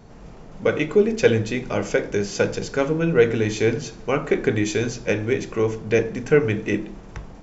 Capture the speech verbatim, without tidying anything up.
But equally challenging are factors such as government regulations, market conditions and wage growth that determine it.